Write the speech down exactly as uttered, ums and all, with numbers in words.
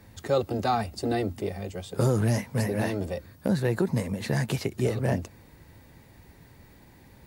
It's Curl Up and Die. It's a name for your hairdresser. Oh, right, right, It's the right. name of it. That was a very good name, actually. I get it. Yeah, Curl right.